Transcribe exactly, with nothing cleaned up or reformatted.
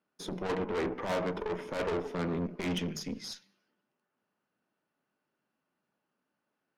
supported by private or federal funding agencies.